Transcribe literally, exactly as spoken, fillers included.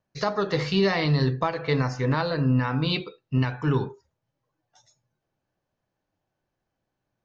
Está protegida en el Parque Nacional Namib Naukluft.